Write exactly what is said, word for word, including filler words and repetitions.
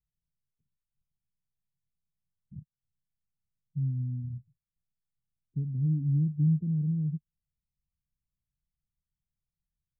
हम्म, तो भाई ये दिन तो नॉर्मल ऐसे।